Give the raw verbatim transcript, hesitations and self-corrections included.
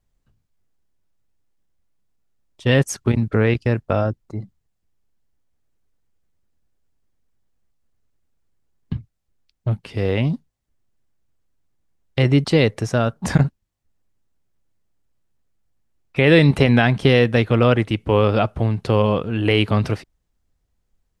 Jets, Windbreaker, Patti. Ok. E di Jet, esatto. Credo intenda anche dai colori, tipo appunto lei contro